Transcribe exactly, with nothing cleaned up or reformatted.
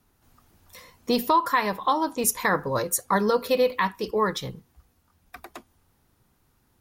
The foci of all of these paraboloids are located at the origin.